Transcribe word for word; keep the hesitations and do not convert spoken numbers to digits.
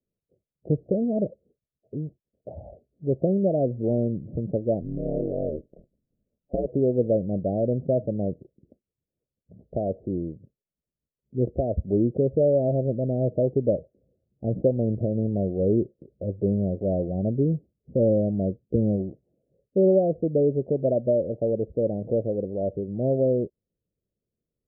the thing that the thing that I've learned since I've gotten more like healthier with like my diet and stuff, and like past few, this past week or so, I haven't been as healthy, but I'm still maintaining my weight of being like where I want to be. So I'm like being a little extra daisical, but I bet if I would have stayed on course, I would have lost even more weight.